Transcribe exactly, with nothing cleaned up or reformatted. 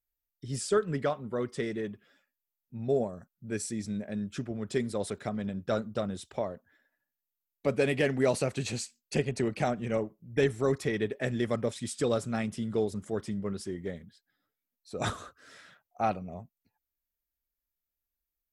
he's certainly gotten rotated more this season, and Choupo-Moting's also come in and done, done his part. But then again, we also have to just take into account, you know, they've rotated and Lewandowski still has nineteen goals in fourteen Bundesliga games. So, I don't know.